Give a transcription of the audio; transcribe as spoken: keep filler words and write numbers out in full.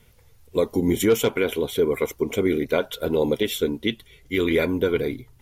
La comissió s'ha pres les seves responsabilitats en el mateix sentit i li hem d'agrair.